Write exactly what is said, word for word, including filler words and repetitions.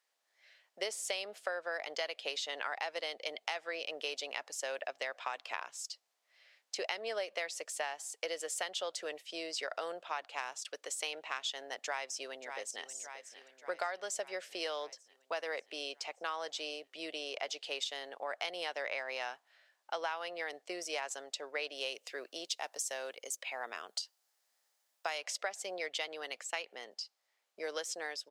This same fervor and dedication are evident in every engaging episode of their podcast. To emulate their success, it is essential to infuse your own podcast with the same passion that drives you in your business. Regardless of your field, whether it be technology, beauty, education, or any other area, allowing your enthusiasm to radiate through each episode is paramount. By expressing your genuine excitement, your listeners